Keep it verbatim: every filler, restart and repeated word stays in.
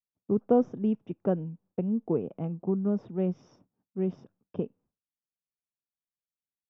Lotus Leaf Chicken, Png Kueh, and Glutinous Rice Rice Cake.